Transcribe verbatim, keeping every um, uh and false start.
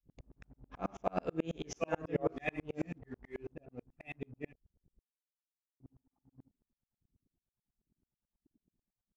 How far away is London from here?